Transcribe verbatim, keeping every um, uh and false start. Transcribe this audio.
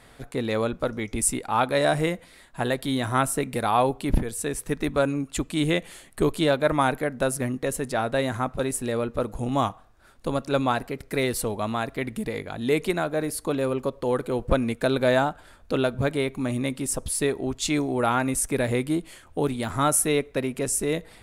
के लेवल पर बीटीसी आ गया है। हालांकि यहाँ से गिराव की फिर से स्थिति बन चुकी है, क्योंकि अगर मार्केट दस घंटे से ज़्यादा यहाँ पर इस लेवल पर घूमा तो मतलब मार्केट क्रैश होगा, मार्केट गिरेगा। लेकिन अगर इसको लेवल को तोड़ के ऊपर निकल गया तो लगभग एक महीने की सबसे ऊंची उड़ान इसकी रहेगी और यहाँ से एक तरीके से